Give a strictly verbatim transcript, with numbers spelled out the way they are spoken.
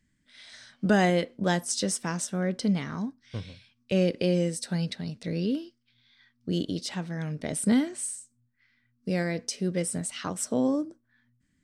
But let's just fast forward to now. Mm-hmm. It is twenty twenty-three. We each have our own business. We are a two-business household.